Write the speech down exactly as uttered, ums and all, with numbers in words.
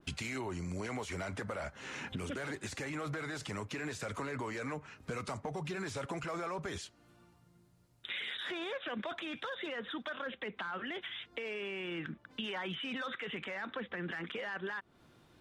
positivo y muy emocionante para los verdes. Es que hay unos verdes que no quieren estar con el gobierno, pero tampoco quieren estar con Claudia López. Sí, son poquitos y es súper respetable, eh, y ahí sí los que se quedan pues tendrán que dar la